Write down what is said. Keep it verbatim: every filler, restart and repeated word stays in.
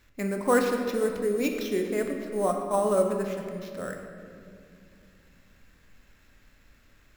In the course of two or three weeks, she was able to walk all over the second story.